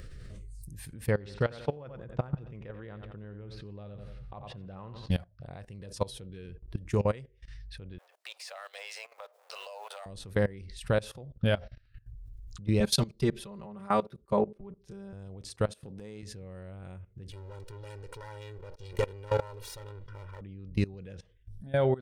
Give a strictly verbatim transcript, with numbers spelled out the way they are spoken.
very stressful at, at times. I think every entrepreneur goes through a lot of ups and downs. Yeah. Uh, I think that's also the, the joy. So the peaks are amazing, but the lows are also very stressful. Yeah. Do you have some tips on, on how to cope with uh, with stressful days, or uh, that you want to land a client but you get a no all of a sudden? How, how do you deal with that? Yeah, we're